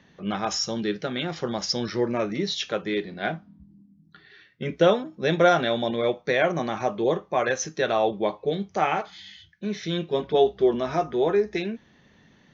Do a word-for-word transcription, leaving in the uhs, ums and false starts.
narração dele também, a formação jornalística dele, né? Então, lembrar, né, o Manuel Perna, narrador, parece ter algo a contar. Enfim, enquanto o autor narrador, ele tem